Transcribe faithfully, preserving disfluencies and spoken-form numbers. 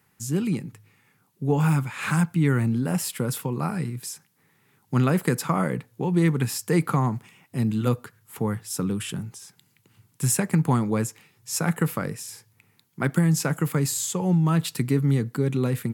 resilient. We'll have happier and less stressful lives. When life gets hard, we'll be able to stay calm and look for solutions. The second point was sacrifice. My parents sacrificed so much to give me a good life in